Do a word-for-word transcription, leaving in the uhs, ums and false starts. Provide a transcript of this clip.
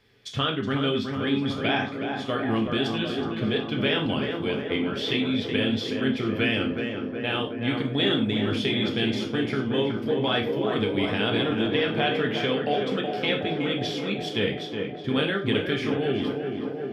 It's time to bring those dreams back. Start your own business or commit to van life with a Mercedes-Benz Sprinter van. Now, you can win the Mercedes-Benz Sprinter Mode four by four that we have. Enter the Dan Patrick Show Ultimate Camping Rig Sweepstakes. To enter, get official rules.